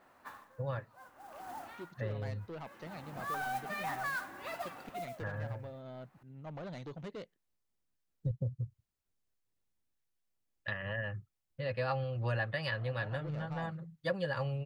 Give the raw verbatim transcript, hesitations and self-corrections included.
Đúng rồi. Trường thì... này tôi học trái ngành nhưng mà tôi làm tôi thích ngành này. Cái, cái ngành tôi à. đang học uh, nó mới là ngành tôi không thích ấy. À, thế là kiểu ông vừa làm trái ngành nhưng mà nó nó, nó, nó giống như là ông